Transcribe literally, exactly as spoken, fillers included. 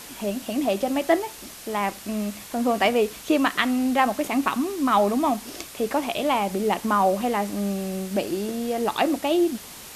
hiển hiển thị trên máy tính ấy, là um, thường thường tại vì khi mà anh ra một cái sản phẩm màu đúng không, thì có thể là bị lệch màu hay là um, bị lỗi một cái